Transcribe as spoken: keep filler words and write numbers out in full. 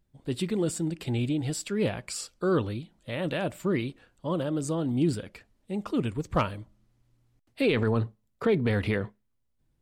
that you can listen to Canadian History X early and ad-free on Amazon Music, included with Prime. Hey everyone, Craig Baird here.